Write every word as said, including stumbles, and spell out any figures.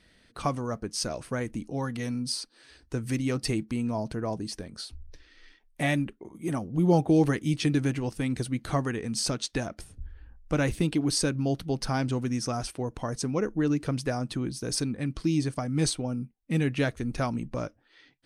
cover up itself, right? The organs, the videotape being altered, all these things. And, you know, we won't go over each individual thing because we covered it in such depth. But I think it was said multiple times over these last four parts. And what it really comes down to is this, and, and please, if I miss one, interject and tell me. But